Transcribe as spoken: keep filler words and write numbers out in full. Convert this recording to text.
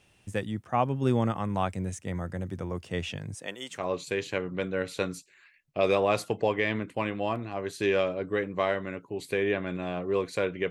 that you probably want to unlock in this game are going to be the locations. And each College Station, haven't been there since uh, the last football game in twenty-one. Obviously, uh, a great environment, a cool stadium, and uh, real excited to get